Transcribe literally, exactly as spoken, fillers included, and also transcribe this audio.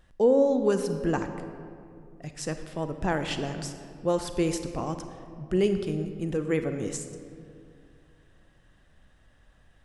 All was black, except for the parish lamps, well spaced apart, blinking in the river mist.